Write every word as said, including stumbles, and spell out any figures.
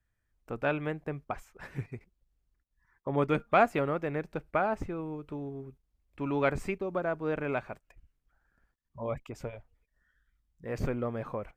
totalmente en paz. Como tu espacio, ¿no? Tener tu espacio, tu, tu lugarcito para poder relajarte. Oh, es que eso, eso es lo mejor.